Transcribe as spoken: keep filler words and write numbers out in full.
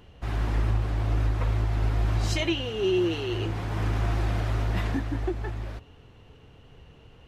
Shitty.